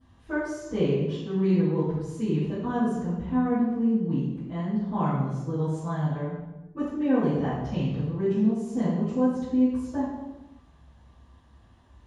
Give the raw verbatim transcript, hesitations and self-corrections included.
First stage, the reader will perceive that I was a comparatively weak and harmless little slander, with merely that taint of original sin which was to be expected.